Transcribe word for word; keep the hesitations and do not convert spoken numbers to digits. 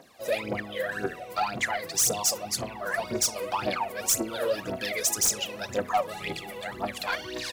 thing when you're uh, trying to sell someone's home or helping someone buy a home. It's literally the biggest decision that they're probably making in their lifetime.